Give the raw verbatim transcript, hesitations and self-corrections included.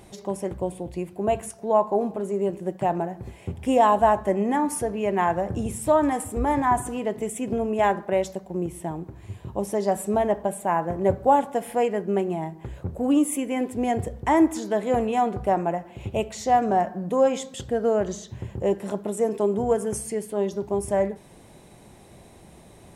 Este Conselho Consultivo, como é que se coloca um Presidente da Câmara que à data não sabia nada e só na semana a seguir a ter sido nomeado para esta comissão, ou seja, a semana passada, na quarta-feira de manhã, coincidentemente antes da reunião de Câmara, é que chama dois pescadores eh, que representam duas associações do Conselho.